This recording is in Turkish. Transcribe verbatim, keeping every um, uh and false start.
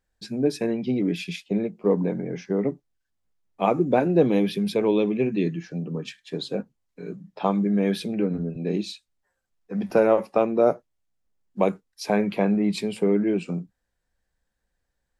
de seninki gibi şişkinlik problemi yaşıyorum. Abi ben de mevsimsel olabilir diye düşündüm açıkçası. Ee, Tam bir mevsim dönümündeyiz. E, Bir taraftan da bak sen kendi için söylüyorsun.